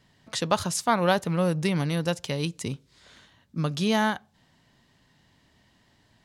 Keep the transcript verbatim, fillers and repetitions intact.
כשבא חשפן, אולי אתם לא יודעים, אני יודעת כי הייתי, מגיע